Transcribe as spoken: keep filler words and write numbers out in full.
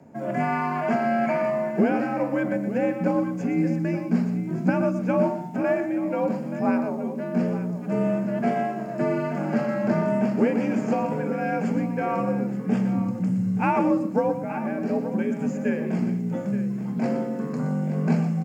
Well, now the women, they don't tease me. Fellas don't play me no clown. When you saw me last week, darling, I was broke, I had no place to stay.